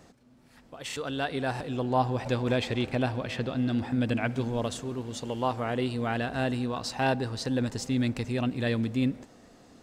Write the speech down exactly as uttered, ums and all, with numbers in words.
وأشهد أن لا إله إلا الله وحده لا شريك له وأشهد أن محمدًا عبده ورسوله صلى الله عليه وعلى آله وأصحابه وسلم تسليمًا كثيرًا إلى يوم الدين.